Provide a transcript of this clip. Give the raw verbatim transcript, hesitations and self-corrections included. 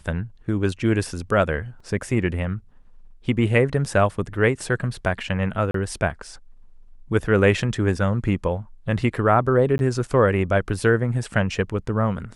Jonathan, who was Judas's brother, succeeded him, he behaved himself with great circumspection in other respects, with relation to his own people, and he corroborated his authority by preserving his friendship with the Romans.